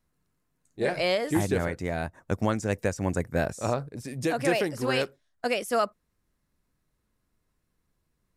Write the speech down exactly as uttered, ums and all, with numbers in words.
Yeah, there is. I had difference. no idea. Like one's like this and one's like this. Uh huh. It's a di- okay, different wait, grip. So wait. Okay, so a